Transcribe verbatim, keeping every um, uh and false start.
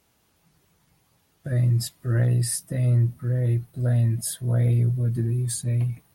Paint spray, stain spray, plain sway, what do you say?